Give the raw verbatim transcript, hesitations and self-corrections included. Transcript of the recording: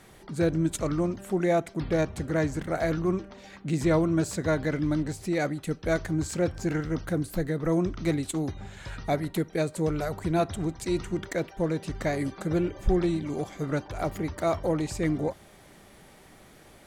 ዘድምጽሉን ፉልያት ጉዳያት ትግራይ ዝራአሉን ጊዜያውን መሰጋገርን መንግስቲ ኣብ ኢትዮጵያ ከምስረት ዝርርብ ከምስተገብረውን ገሊጹ ኣብ ኢትዮጵያ ዝተወላዑ ኩናት ውጽኢት ውድቀት ፖለቲካ እዩ ክብል ፉሊ ልኡኽ ሕብረት ኣፍሪካ ኦሊሴንጎ